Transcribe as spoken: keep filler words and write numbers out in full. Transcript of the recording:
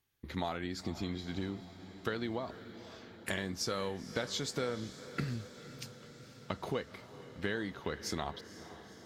Commodities continue to do fairly well. And so that's just a, a quick, very quick synopsis